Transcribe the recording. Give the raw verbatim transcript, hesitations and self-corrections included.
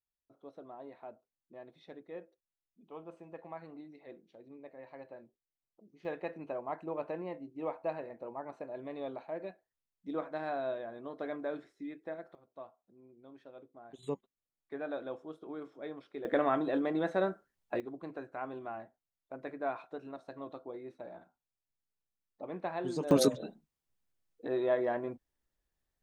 تتواصل مع اي حد. يعني في شركات بتقول بس انت يكون معاك انجليزي حلو، مش عايزين منك اي حاجه تانية. في شركات انت لو معاك لغه تانية دي دي لوحدها، يعني انت لو معاك مثلا الماني ولا حاجه، دي لوحدها يعني نقطه جامده قوي في السي في بتاعك تحطها انهم يشغلوك معاه. بالظبط. كده لو لو في وسط وقف في اي مشكله كانوا عميل الماني مثلا، هيجيبوك انت تتعامل معاه. فانت كده حطيت لنفسك نقطه كويسه يعني. طب انت هل بالظبط بالظبط. آه، يعني